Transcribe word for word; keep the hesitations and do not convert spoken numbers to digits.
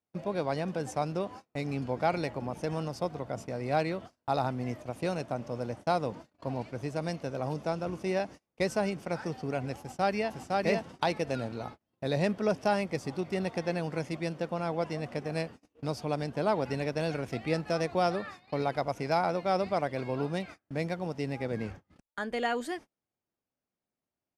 que vayan pensando en invocarle, como hacemos nosotros casi a diario, a las administraciones, tanto del Estado como precisamente de la Junta de Andalucía, que esas infraestructuras necesarias, necesarias hay que tenerlas. El ejemplo está en que si tú tienes que tener un recipiente con agua, tienes que tener no solamente el agua, tienes que tener el recipiente adecuado, con la capacidad adecuada para que el volumen venga como tiene que venir. Ante la ausencia